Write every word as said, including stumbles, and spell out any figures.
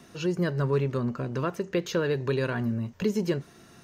Жизнь одного ребенка. двадцать пять человек были ранены. Президент